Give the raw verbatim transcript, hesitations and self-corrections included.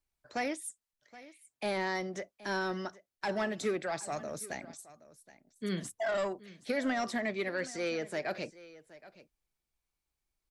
place. And um, I wanted to address all those things. Mm. So here's my alternative university. It's like, okay,